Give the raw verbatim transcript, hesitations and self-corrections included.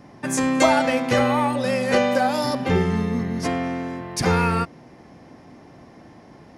That's why they call it the blues. Time.